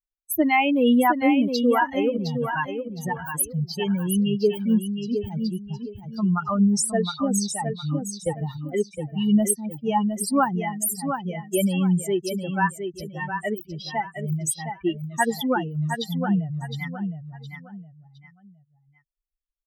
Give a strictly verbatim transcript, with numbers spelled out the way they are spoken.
Sana yanayi ya bayyana cewa a yau Laraba za a fuskanci yanayin yayyafin jifa-jifa kan ma'aunin Celsius sha biyu daga ƙarfe biyu na safiya zuwa na safiya. Yanayin zai ci gaba daga ƙarfe sha ɗaya na safe har zuwa yammacin wannan rana.